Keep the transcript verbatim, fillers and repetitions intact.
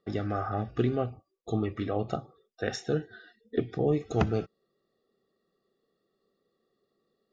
Yamaha, prima come pilota tester e poi come